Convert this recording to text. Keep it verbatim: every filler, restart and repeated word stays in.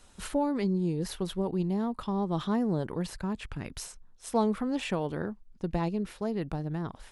Form in use was what we now call the Highland or Scotch pipes, slung from the shoulder, the bag inflated by the mouth.